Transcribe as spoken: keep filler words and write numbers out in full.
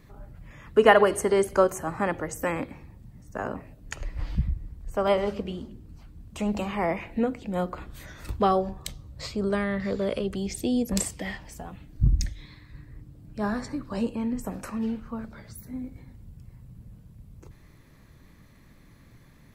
We gotta wait till this go to one hundred percent. So, so Layla could be drinking her milky milk while she learn her little A B Cs and stuff. So, y'all, she waiting. It's on twenty-four percent.